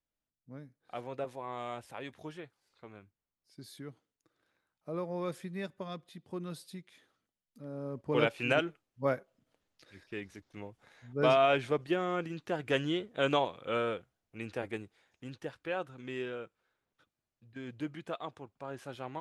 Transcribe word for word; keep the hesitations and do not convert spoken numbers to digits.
Ouais, avant d'avoir un sérieux projet, quand même. c'est sûr. Alors, on va finir par un petit pronostic euh, pour Pour la la finale. finale, Ouais, ok, exactement. vas-y. Bah, je vois bien l'Inter gagner. Euh, non, euh, l'Inter gagner. L'Inter perdre, mais euh, de deux buts à un pour le Paris Saint-Germain.